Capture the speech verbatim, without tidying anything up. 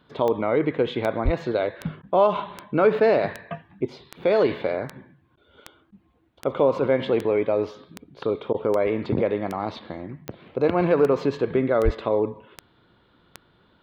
told no because she had one yesterday. Oh, no fair. It's fairly fair. Of course, eventually Bluey does sort of talk her way into getting an ice cream. But then when her little sister Bingo is told